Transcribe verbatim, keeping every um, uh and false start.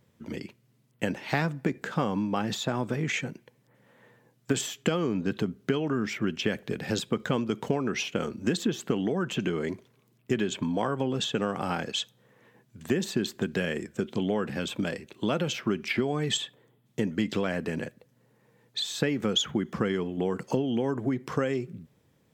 me and have become my salvation. The stone that the builders rejected has become the cornerstone. This is the Lord's doing. It is marvelous in our eyes. This is the day that the Lord has made. Let us rejoice and be glad in it. Save us, we pray, O Lord. O Lord, we pray,